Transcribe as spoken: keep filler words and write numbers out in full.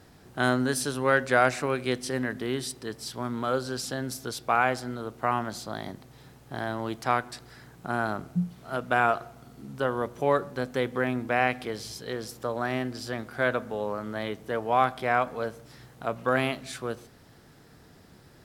Um, this is where Joshua gets introduced. It's when Moses sends the spies into the promised land. Uh, we talked um, about the report that they bring back is, is the land is incredible, and they, they walk out with a branch with